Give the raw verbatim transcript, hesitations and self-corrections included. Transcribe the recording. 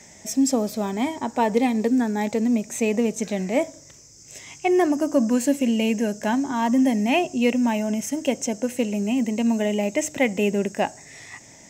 ും സോസുമാണ്. അപ്പോൾ അത് രണ്ടും നന്നായിട്ടൊന്ന് മിക്സ് ചെയ്ത് വെച്ചിട്ടുണ്ട്. ഇനി നമുക്ക് കുബൂസ് ഫില്ല് ചെയ്ത് വെക്കാം. ആദ്യം തന്നെ ഈ ഒരു മയോണീസും കെച്ചപ്പ് ഫില്ലിങ് ഇതിൻ്റെ മുകളിലായിട്ട് സ്പ്രെഡ് ചെയ്ത് കൊടുക്കുക.